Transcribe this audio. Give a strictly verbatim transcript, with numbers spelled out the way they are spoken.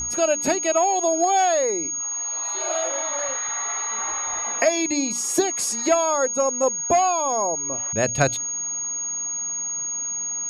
It's going to take it all the way. eighty-six yards on the bomb. That touch.